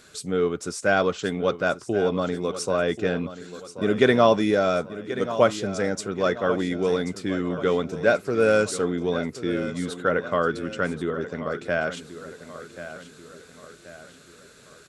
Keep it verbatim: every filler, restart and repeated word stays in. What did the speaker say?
move. It's establishing what that pool of money looks like, and you know, getting all the uh the questions answered, like, are we willing to go into debt for this? Are we willing to use credit cards? Are we trying to do everything by cash?